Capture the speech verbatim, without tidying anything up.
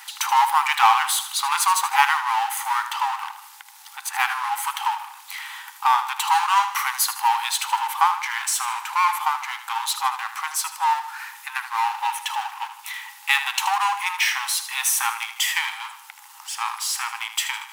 twelve hundred dollars. So let's also add a row for total. Let's add a row for total. Uh, the total principal is twelve hundred, so twelve hundred goes under principal in the row of total. And the total interest is seventy-two, so seventy-two.